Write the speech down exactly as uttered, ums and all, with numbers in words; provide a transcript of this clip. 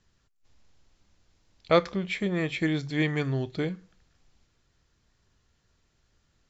Отключение через две минуты.